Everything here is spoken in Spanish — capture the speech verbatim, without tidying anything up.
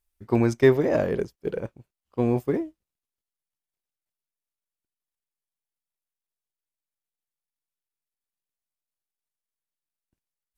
¿Cómo es que fue? A ver, espera. ¿Cómo fue?